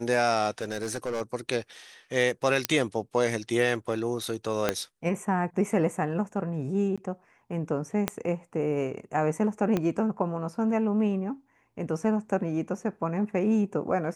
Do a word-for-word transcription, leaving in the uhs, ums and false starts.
tiende a tener ese color porque eh, por el tiempo, pues el tiempo, el uso y todo eso. Exacto, y se le salen los tornillitos. Entonces, este, a veces los tornillitos, como no son de aluminio, entonces los tornillitos se ponen feitos. Bueno,